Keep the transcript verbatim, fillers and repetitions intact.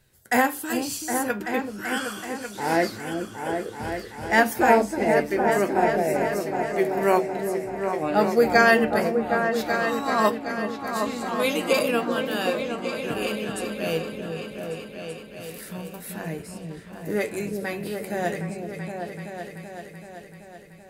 F I F I Oh, we got to bed. We got to bed. She's really getting on my nerves. Getting into bed. From my face. Look, he's making curtains.